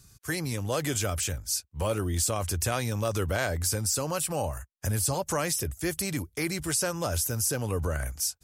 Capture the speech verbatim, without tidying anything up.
premium luggage options, buttery soft Italian leather bags, and so much more. And it's all priced at fifty to eighty percent less than similar brands.